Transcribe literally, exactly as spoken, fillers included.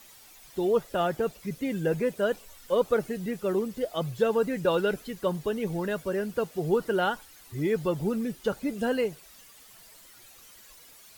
तो स्टार्टअप किती लगेचच अप्रसिद्धीकडून ते अब्जावधी डॉलर्सची कंपनी होण्यापर्यंत पोहोचला हे बघून मी चकित झाले.